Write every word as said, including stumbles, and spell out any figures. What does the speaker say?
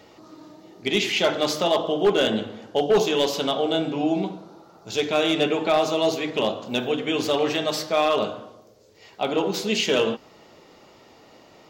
Když však nastala povodeň, obořila se na onen dům, řeka jej nedokázala zvyklat, neboť byl založen na skále. A kdo uslyšel,